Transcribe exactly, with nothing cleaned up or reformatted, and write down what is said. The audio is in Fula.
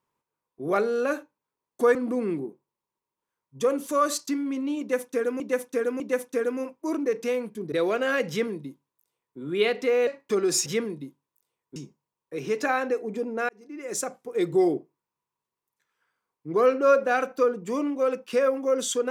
walla koy ndungu. John Foss timmini deftere mum deftere mum deftere mum ɓurde tengtude nde wona jimɗi wiyete tolosi jimɗi e hitande ujunnaje ɗiɗi e sappo e go'o. Ngol ɗo dartol jungol kewgol sona